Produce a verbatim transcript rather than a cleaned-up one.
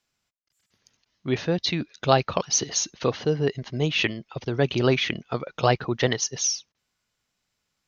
Refer to glycolysis for further information of the regulation of glycogenesis.